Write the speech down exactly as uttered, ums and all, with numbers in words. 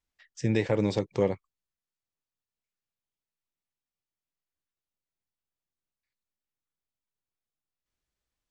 sin dejarnos actuar.